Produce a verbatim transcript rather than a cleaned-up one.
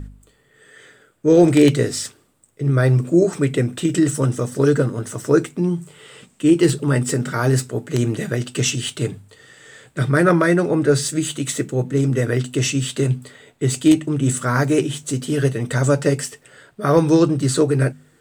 Worum geht es? In meinem Buch mit dem Titel Von Verfolgern und Verfolgten geht es um ein zentrales Problem der Weltgeschichte. Nach meiner Meinung um das wichtigste Problem der Weltgeschichte. Es geht um die Frage, ich zitiere den Covertext, warum wurden die sogenannten